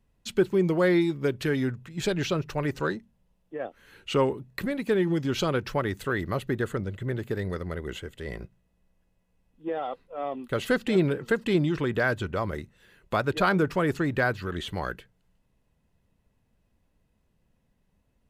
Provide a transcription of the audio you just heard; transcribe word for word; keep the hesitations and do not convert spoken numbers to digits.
Between the way that uh, you you said your son's twenty-three? Yeah. So communicating with your son at twenty-three must be different than communicating with him when he was fifteen. Yeah. Because um, fifteen, fifteen, usually dad's a dummy. By the yeah. time they're twenty-three, dad's really smart.